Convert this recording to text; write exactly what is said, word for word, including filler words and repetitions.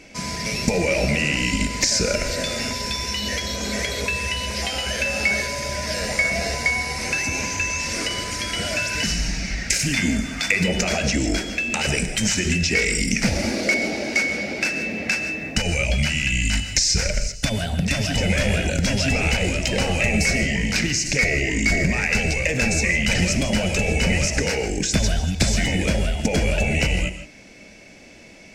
Power Mix. Filou est dans ta radio avec tous ses D J. Power Mix. Power Mix. Kamel, D J Mike, M C, Chris K, Mike, Evansy, Chris Marmoto, Miss Ghost. Power Mix.